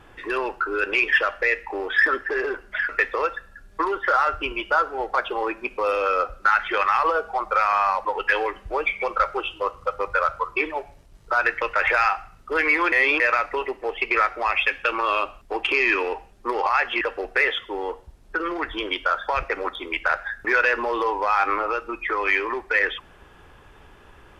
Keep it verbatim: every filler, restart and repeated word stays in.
Zinuc, Nic și Petcu sunt pe toți, plus alți invitați, vom face o echipă națională contra de Old Boys, contra foștilor jucători de la Cortinu, care tot așa, în iunie era totul posibil, acum așteptăm Ocheiu, lui Hagi, Popescu, sunt mulți invitați, foarte mulți invitați. Viorel Moldovan, Răducioiu, Lupescu.